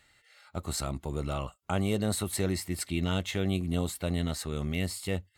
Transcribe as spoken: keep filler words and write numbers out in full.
Ako sám povedal, ani jeden socialistický náčelník neostane na svojom mieste